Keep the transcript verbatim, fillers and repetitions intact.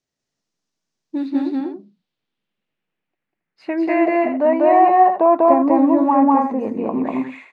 Hı Hı hı. hı. Şimdi Şimdi dayı dört Temmuz Cumartesi geliyormuş.